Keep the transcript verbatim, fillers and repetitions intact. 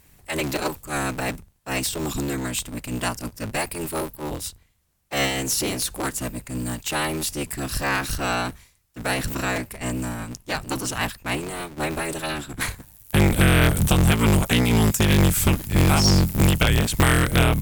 En ik doe ook uh, bij, bij sommige nummers doe ik inderdaad ook de backing vocals. En sinds kort heb ik een uh, chimes die ik uh, graag uh, erbij gebruik. En uh, ja, dat is eigenlijk mijn, uh, mijn bijdrage. En uh, dan hebben we nog één iemand die er niet, van, ja, niet bij is. Maar uh,